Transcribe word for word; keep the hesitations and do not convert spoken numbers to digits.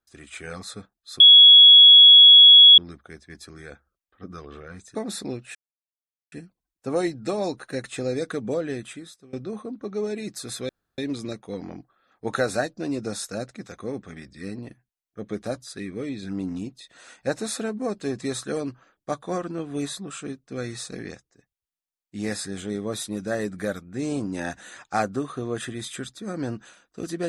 Встречался с улыбкой ответил я. Продолжайте. В каком случае? Твой долг, как человека более чистого духом, поговорить со своим знакомым, указать на недостатки такого поведения, попытаться его изменить. Это сработает, если он покорно выслушает твои советы. Если же его снедает гордыня, а дух его чересчур темен, то у тебя